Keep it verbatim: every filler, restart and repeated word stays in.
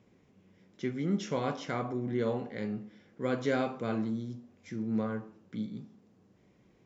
Genevieve Chua Chia Boon Leong and Rajabali Jumabhoy